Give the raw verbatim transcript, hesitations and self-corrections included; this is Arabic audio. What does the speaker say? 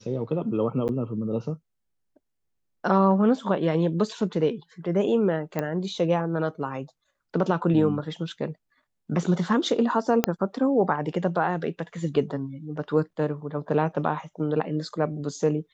وكده لو احنا قلنا في المدرسة. اه وانا صغير يعني، بص في ابتدائي في ابتدائي ما كان عندي الشجاعة ان انا اطلع عادي. كنت بطلع كل يوم، ما مم. فيش مشكلة. بس ما تفهمش ايه اللي حصل في فترة، وبعد كده بقى بقيت بتكسف جدا يعني، بتوتر، ولو طلعت بقى احس ان لا الناس كلها بتبص لي.